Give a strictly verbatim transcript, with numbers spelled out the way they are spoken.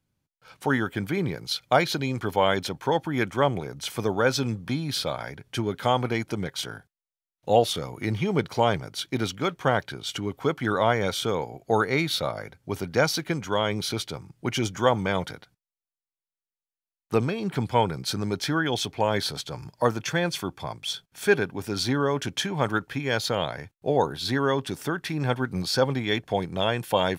For your convenience, Icynene provides appropriate drum lids for the resin B side to accommodate the mixer. Also, in humid climates, it is good practice to equip your I S O or A side with a desiccant drying system, which is drum-mounted. The main components in the material supply system are the transfer pumps, fitted with a zero to two hundred P S I or zero to one thousand three hundred seventy-eight point nine five